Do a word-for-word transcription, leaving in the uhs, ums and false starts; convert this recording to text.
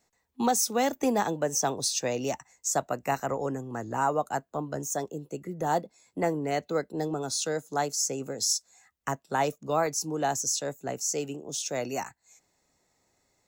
Maswerte na ang bansang Australia sa pagkakaroon ng malawak at pambansang integridad ng network ng mga surf lifesavers at lifeguards mula sa Surf Life Saving Australia.